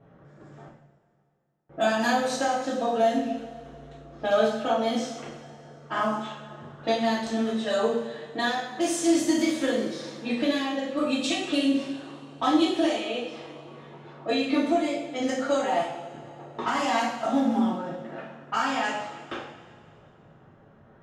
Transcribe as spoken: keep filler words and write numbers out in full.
Right, now we start to bubbling. So as promised, out, going down to number two. Now this is the difference. You can either put your chicken on your plate or you can put it in the curry. I add, oh my word, I add